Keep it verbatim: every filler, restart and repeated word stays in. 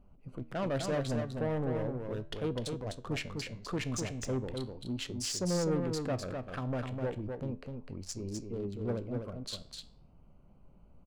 If we found ourselves in a foreign world where tables look like cushions and cushions like tables, we should similarly discover how much of what we think we see is really inference.